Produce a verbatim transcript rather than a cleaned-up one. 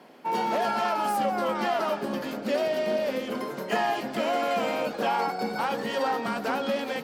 Revela o seu poder ao mundo inteiro. Quem canta a Vila Madalena